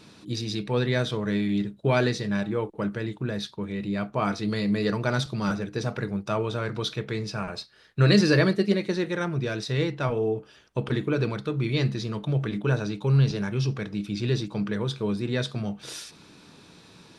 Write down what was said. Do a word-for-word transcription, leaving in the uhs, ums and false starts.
Y si sí podría sobrevivir, ¿cuál escenario o cuál película escogería, parce? Y me, me dieron ganas como de hacerte esa pregunta a vos, a ver vos qué pensás. No necesariamente tiene que ser Guerra Mundial Z o, o películas de muertos vivientes, sino como películas así con escenarios súper difíciles y complejos que vos dirías como,